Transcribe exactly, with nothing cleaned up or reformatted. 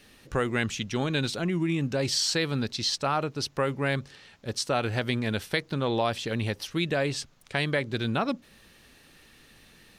program she joined, and it's only really in day seven that she started this program. It started having an effect on her life. She only had three days, came back, did another